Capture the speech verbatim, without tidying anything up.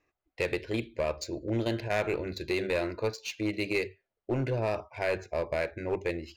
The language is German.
Der Betrieb war zu unrentabel und zudem wären kostspielige Unterhaltsarbeiten notwendig